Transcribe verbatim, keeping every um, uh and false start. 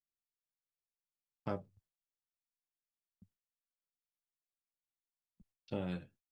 ครับใช่